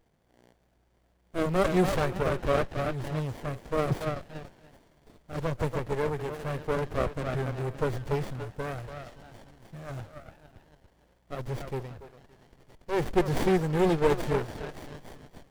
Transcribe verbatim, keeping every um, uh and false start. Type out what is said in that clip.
Oh, not you, Frank Wyckoff. It was me, Frank Cross. I don't think I could ever get Frank Wyckoff in here and do a presentation like that. Yeah. Oh, just kidding. Hey, it's good to see the newlyweds here.